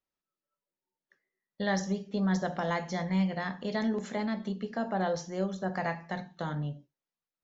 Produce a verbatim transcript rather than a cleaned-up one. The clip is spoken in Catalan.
Les víctimes de pelatge negre eren l'ofrena típica per als déus de caràcter ctònic.